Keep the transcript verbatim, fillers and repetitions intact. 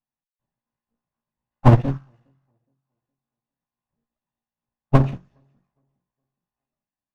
ocho, ocho,